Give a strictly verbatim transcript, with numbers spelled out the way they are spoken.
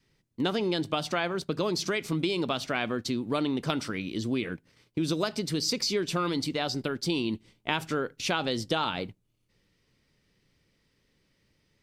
Nothing against bus drivers, but going straight from being a bus driver to running the country is weird. He was elected to a six-year term in two thousand thirteen after Chavez died.